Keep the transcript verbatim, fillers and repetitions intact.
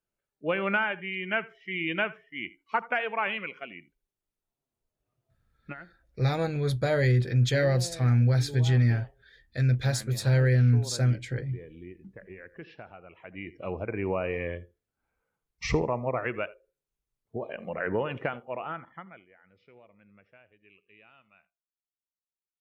وينادي نفسي نفسي حتى إبراهيم الخليل. نعم. Lamon was buried in Gerardstown, West Virginia, in the Presbyterian Cemetery. يعكسها هذا الحديث أو هالرواية صورة مرعبة، مرعبة، وإن كان القرآن حمل يعني صور من مشاهد القيامة